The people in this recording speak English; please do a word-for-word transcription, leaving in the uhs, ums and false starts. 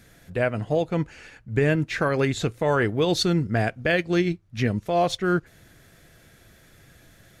Davin Holcomb, Ben Charlie Safari Wilson, Matt Begley, Jim Foster,